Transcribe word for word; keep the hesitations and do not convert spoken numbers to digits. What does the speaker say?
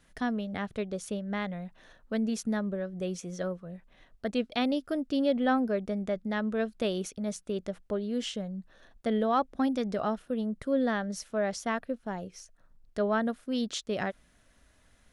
come in after the same manner when this number of days is over. But if any continued longer than that number of days in a state of pollution, the law appointed the offering two lambs for a sacrifice, the one of which they are